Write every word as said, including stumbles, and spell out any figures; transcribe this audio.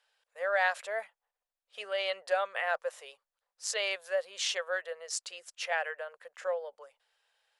Thereafter, he lay in dumb apathy, save that he shivered and his teeth chattered uncontrollably.